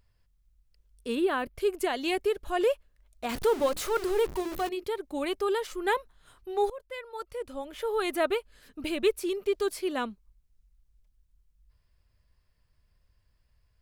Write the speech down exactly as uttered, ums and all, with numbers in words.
এই আর্থিক জালিয়াতির ফলে এত বছর ধরে কোম্পানিটার গড়ে তোলা সুনাম মুহূর্তের মধ্যে ধ্বংস হয়ে যাবে ভেবে চিন্তিত ছিলাম।